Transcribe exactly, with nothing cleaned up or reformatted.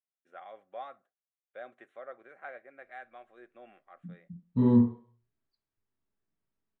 يزعقوا في بعض، فاهم، تتفرج وتضحك اكنك قاعد معاهم في اوضه نومهم حرفيا. امم